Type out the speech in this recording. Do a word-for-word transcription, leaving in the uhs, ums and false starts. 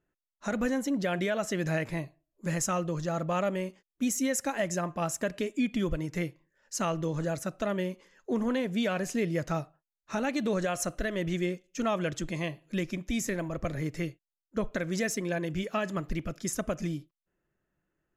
हरभजन सिंह जांडियाला से विधायक हैं। वह साल दो हज़ार बारह में पीसीएस का एग्जाम पास करके ईटीओ बने थे। साल दो हज़ार सत्रह में उन्होंने वीआरएस ले लिया था। हालांकि दो हज़ार सत्रह में भी वे चुनाव लड़ चुके हैं, लेकिन तीसरे नंबर पर रहे थे। डॉक्टर विजय सिंगला ने भी आज मंत्री पद की शपथ ली।